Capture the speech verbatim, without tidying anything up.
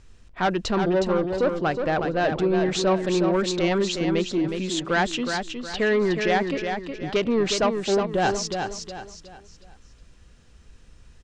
How to tumble over a cliff like that without doing yourself any worse damage than making a few scratches, tearing your jacket, and getting yourself full of dust.